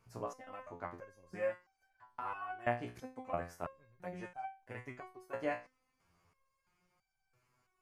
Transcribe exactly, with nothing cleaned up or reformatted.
co vlastně anarchokapitalismus je a na jakých předpokladech staví. Takže ta kritika v podstatě